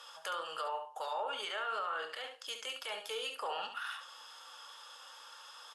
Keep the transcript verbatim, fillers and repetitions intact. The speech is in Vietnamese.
tường gỗ cổ gì đó, rồi các chi tiết trang trí cũng